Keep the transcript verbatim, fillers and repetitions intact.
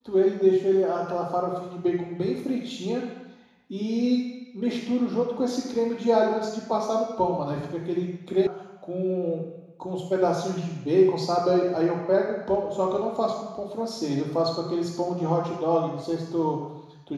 ele, deixo ele, aquela farofinha de bacon bem fritinha e misturo junto com esse creme de alho antes de passar no pão, mano. Aí fica aquele creme com, com os pedacinhos de bacon, sabe? Aí, aí eu pego o pão, só que eu não faço com pão francês, eu faço com aqueles pão de hot dog, não sei se tu, tu